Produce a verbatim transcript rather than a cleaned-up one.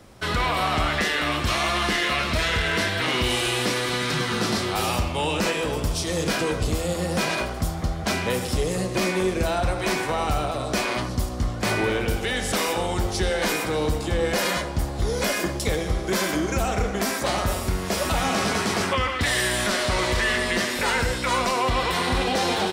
Amore, un certo che e che delirare mi fa quel viso, un certo che che delirare mi fa.